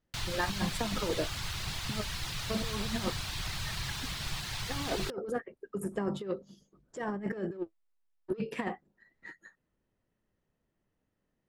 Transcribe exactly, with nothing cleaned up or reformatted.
朗朗上口的，然后然后然后然后有一个不知道你知不知道，就叫那个 The Weeknd，